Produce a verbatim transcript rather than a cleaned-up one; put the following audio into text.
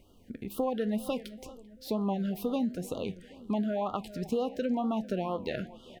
får den effekt som man har förväntat sig. Man har aktiviteter och man mäter av det.